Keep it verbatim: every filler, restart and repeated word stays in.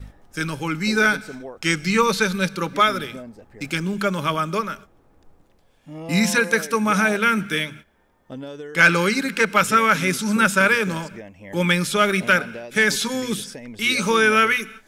Se nos olvida que Dios es nuestro Padre y que nunca nos abandona. Y dice el texto más adelante que al oír que pasaba Jesús Nazareno, comenzó a gritar: Jesús, hijo de David.